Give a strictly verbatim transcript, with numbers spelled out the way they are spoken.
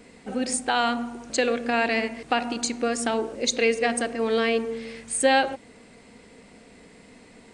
vârsta celor care participă sau își trăiesc viața pe online, să